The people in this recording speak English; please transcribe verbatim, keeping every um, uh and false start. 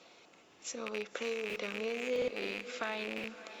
So we play with the music, we find